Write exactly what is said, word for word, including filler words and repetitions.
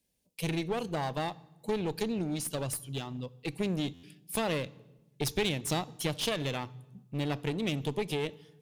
che riguardava quello che lui stava studiando, e quindi fare esperienza ti accelera nell'apprendimento, poiché